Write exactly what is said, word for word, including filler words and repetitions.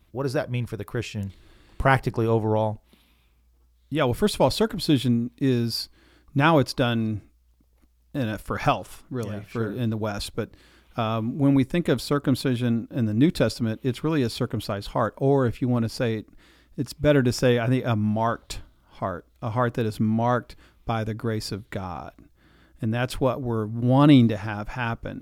What does that mean for the Christian practically overall? Yeah, well, first of all, circumcision is, now it's done in a, for health, really, yeah, for sure. in the West. But um, when we think of circumcision in the New Testament, it's really a circumcised heart. Or if you want to say it, it's better to say, I think, a marked heart, a heart that is marked by the grace of God. And that's what we're wanting to have happen.